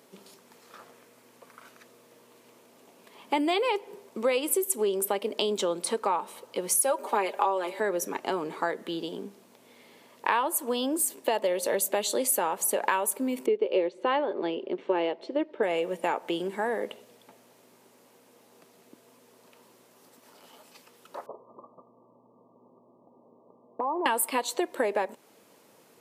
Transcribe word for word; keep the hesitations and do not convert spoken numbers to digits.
And then it raised its wings like an angel and took off. It was so quiet, all I heard was my own heart beating. Owls' wings' feathers are especially soft, so owls can move through the air silently and fly up to their prey without being heard. All owls catch their prey by